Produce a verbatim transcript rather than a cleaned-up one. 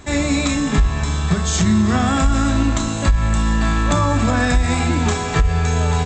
But you run